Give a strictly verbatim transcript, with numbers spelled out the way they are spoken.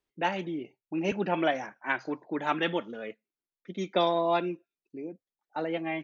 ได้ดิ มึงให้กูทำอะไรอะ? อา กู กูทำได้หมดเลย พิธีกร หรืออะไรยังไง?